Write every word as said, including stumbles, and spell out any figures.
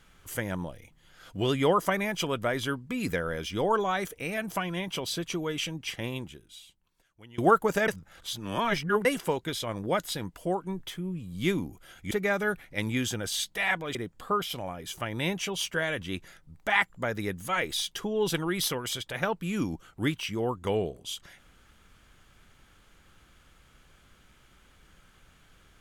family. Will your financial advisor be there as your life and financial situation changes? When you work with Ed, they focus on what's important to you. You together and use an established, a personalized financial strategy backed by the advice, tools, and resources to help you reach your goals.